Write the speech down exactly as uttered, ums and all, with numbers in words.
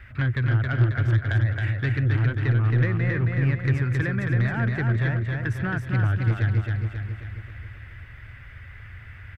के नाराज कर सकता है, लेकिन भारत के मामले में रुकनियत के सिलसिले में मेयार के बजाय इस्नाद की बात की जानी चाहिए।